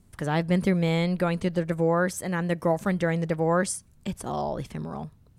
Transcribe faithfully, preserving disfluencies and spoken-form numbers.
because I've been through men going through the divorce and I'm the girlfriend during the divorce. It's all ephemeral.